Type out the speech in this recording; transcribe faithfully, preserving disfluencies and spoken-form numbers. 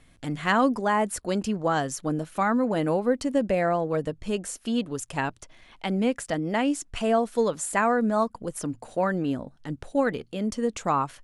And how glad Squinty was when the farmer went over to the barrel where the pig's feed was kept and mixed a nice pail full of sour milk with some cornmeal and poured it into the trough